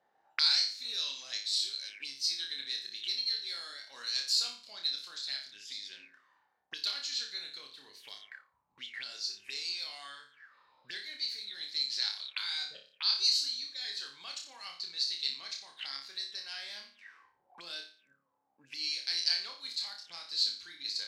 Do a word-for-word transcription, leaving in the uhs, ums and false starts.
I feel like so, I mean, it's either going to be at the beginning of the year or at some point in the first half of the season, the Dodgers are going to go through a funk because they are they're going to be figuring things out. Uh, obviously, you guys are much more optimistic and much more confident than I am, but the I, I know we've talked about this in previous